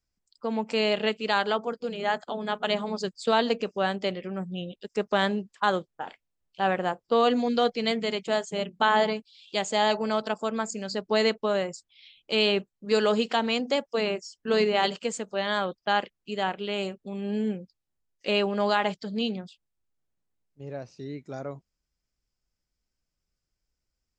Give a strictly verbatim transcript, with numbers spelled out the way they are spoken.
como que retirar la oportunidad a una pareja homosexual de que puedan tener unos niños, que puedan adoptar. La verdad, todo el mundo tiene el derecho a ser padre, ya sea de alguna otra forma, si no se puede, pues eh, biológicamente, pues lo ideal es que se puedan adoptar y darle un, eh, un hogar a estos niños. Mira, sí, claro.